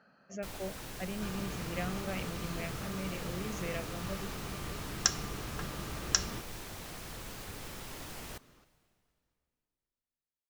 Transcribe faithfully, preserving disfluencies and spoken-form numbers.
Neza ko hari n'ibindi biranga imirimo ya kamere uwizera agomba gukora